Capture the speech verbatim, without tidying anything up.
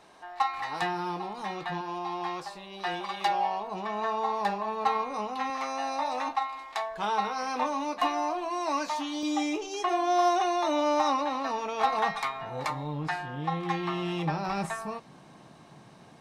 아무 도시고 가무 도시로 오시마소